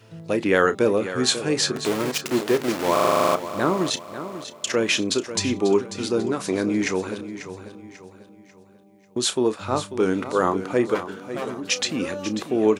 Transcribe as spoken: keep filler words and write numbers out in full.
Lady Arabella, whose face had blanched with deadly wire, now registrations at tea-board as though nothing unusual had was full of half-burned brown paper over which tea had been poured.